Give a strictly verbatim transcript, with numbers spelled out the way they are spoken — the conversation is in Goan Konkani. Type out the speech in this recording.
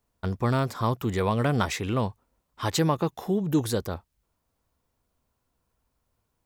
ल्हानपणांत हांव तुजेवांगडा नाशिल्लों हाचें म्हाका खूब दूख जाता.